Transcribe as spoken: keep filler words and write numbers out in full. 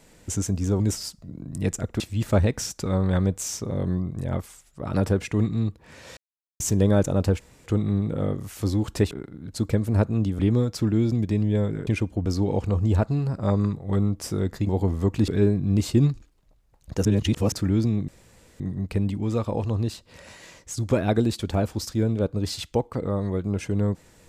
Es ist in dieser Runde jetzt aktuell wie verhext. Wir haben jetzt ähm, ja, anderthalb Stunden, ein bisschen länger als anderthalb Stunden äh, versucht techn- zu kämpfen hatten, die Probleme zu lösen, mit denen wir technische Probe so auch noch nie hatten ähm, und äh, kriegen auch wirklich äh, nicht hin. Das will entschieden, was zu lösen, kennen die Ursache auch noch nicht. Super ärgerlich, total frustrierend. Wir hatten richtig Bock, äh, wollten eine schöne